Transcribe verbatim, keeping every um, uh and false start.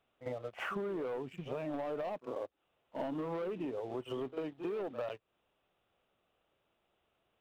and a trio. She sang light opera on the radio, which was a big deal back